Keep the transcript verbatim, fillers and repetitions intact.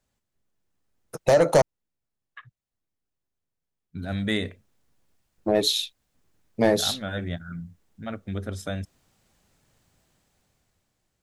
التيار الكهربائي. الأمبير. ماشي. يا عم ماشي. عيب يا عم، ما أنا كمبيوتر ساينس.